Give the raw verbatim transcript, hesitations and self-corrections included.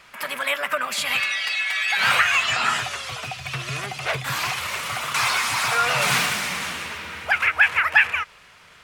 di volerla conoscere.